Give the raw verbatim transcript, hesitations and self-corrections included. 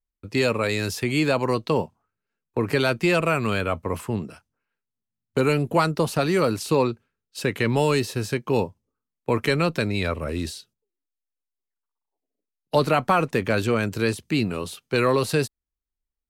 la tierra y enseguida brotó, porque la tierra no era profunda. Pero en cuanto salió el sol, se quemó y se secó, porque no tenía raíz. Otra parte cayó entre espinos, pero los espinos